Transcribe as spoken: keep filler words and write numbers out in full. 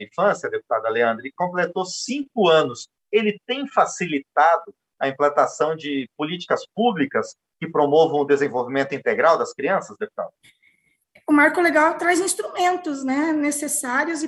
infância, deputada Leandro, e completou cinco anos. Ele tem facilitado a implantação de políticas públicas que promovam o desenvolvimento integral das crianças, deputado? O marco legal traz instrumentos, né, necessários e